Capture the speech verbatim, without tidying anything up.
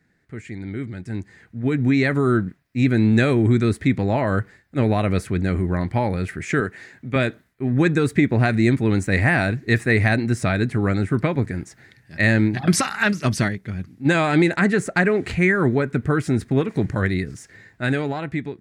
pushing the movement. And would we ever even know who those people are? I know a lot of us would know who Ron Paul is for sure, but would those people have the influence they had if they hadn't decided to run as Republicans? And I'm, so, I'm I'm sorry. Go ahead. No, I mean, I just I don't care what the person's political party is. I know a lot of people.